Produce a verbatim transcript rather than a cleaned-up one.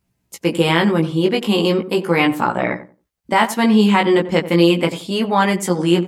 It began when he became a grandfather. That's when he had an epiphany that he wanted to leave